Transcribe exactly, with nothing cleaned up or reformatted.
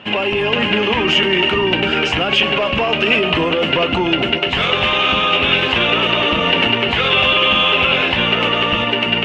Поел и белушью икру, значит попал ты в город Баку.